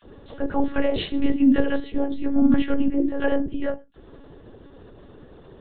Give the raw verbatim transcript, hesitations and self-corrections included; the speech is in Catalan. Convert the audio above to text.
que ofereixi més integracions i amb un major nivell de garantia.